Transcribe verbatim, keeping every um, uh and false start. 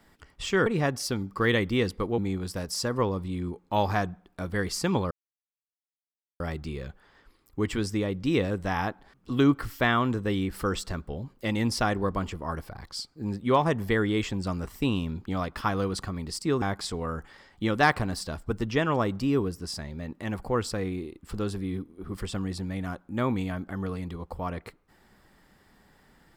Sure. He had some great ideas, but what me was that several of you all had a very similar idea, which was the idea that Luke found the first temple, and inside were a bunch of artifacts. And you all had variations on the theme, you know, like Kylo was coming to steal the axe, or, you know, that kind of stuff. But the general idea was the same. And, and of course, I, for those of you who for some reason may not know me, I'm, I'm really into aquatic